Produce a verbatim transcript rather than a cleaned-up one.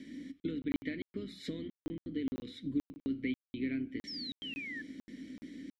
Los británicos son uno de los grupos de inmigrantes.